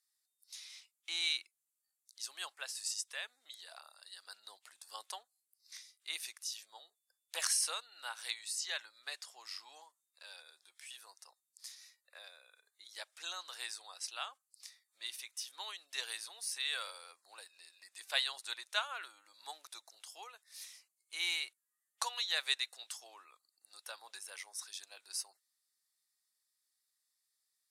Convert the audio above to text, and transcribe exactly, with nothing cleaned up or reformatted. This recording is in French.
Et ils ont mis en place ce système il y a, il y a maintenant plus de vingt ans, et effectivement, personne n'a réussi à le mettre au jour euh, depuis vingt ans. Euh, il y a plein de raisons à cela, mais effectivement, une des raisons, c'est euh, bon, les, les défaillances de l'État, le, le manque de contrôle, et quand il y avait des contrôles, notamment des agences régionales de santé,